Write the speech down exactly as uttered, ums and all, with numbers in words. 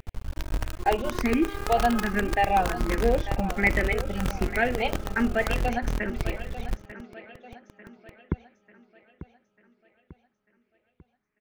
Els ocells poden desenterrar les llavors completament, principalment en petites extensions.